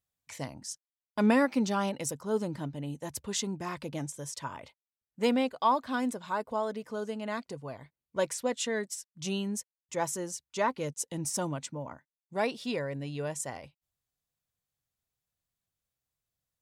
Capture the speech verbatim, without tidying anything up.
things. American Giant is a clothing company that's pushing back against this tide. They make all kinds of high-quality clothing and activewear, like sweatshirts, jeans, dresses, jackets, and so much more, right here in the U S A.